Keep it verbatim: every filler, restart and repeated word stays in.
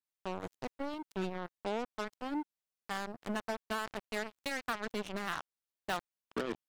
holistically to your whole person, um, and that that's not a very scary conversation to have. So, right.